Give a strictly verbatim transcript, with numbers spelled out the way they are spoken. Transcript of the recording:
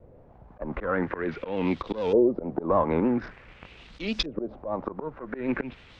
and caring for his own clothes and belongings, each is responsible for being concerned.